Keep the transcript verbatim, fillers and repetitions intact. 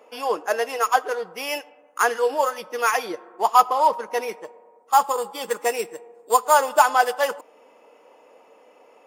الذين عزلوا الدين عن الأمور الاجتماعية وحصروه في الكنيسة، حصروا الدين في الكنيسة وقالوا دع ما لقيصر